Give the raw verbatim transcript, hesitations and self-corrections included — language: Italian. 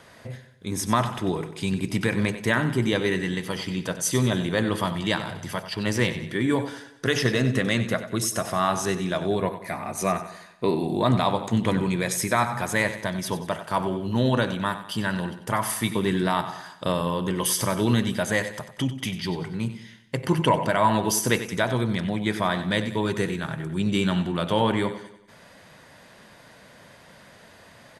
In smart working ti permette anche di avere delle facilitazioni a livello familiare. Ti faccio un esempio: io precedentemente a questa fase di lavoro a casa oh, andavo appunto all'università a Caserta, mi sobbarcavo un'ora di macchina nel traffico della, eh, dello stradone di Caserta tutti i giorni, e purtroppo eravamo costretti, dato che mia moglie fa il medico veterinario, quindi è in ambulatorio